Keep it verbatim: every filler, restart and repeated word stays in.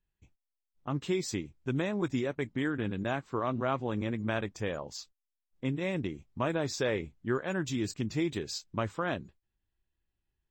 I'm Casey, the man with the epic beard and a knack for unraveling enigmatic tales. And Andy, might I say, your energy is contagious, my friend.